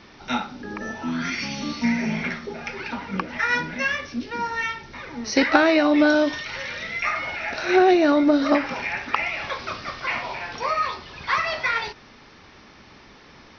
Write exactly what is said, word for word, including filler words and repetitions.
Say bye, Elmo. Bye, Elmo.